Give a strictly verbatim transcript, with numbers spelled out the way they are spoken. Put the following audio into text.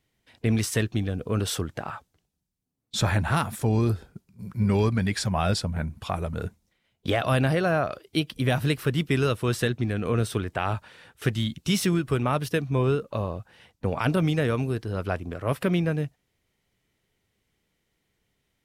nemlig saltminerne under Soledar. Så han har fået noget, men ikke så meget, som han praler med. Ja, og han har heller ikke, i hvert fald ikke for de billeder, fået saltminerne under Soledar, fordi de ser ud på en meget bestemt måde, og nogle andre miner i området, der hedder Vladimirovka-minerne,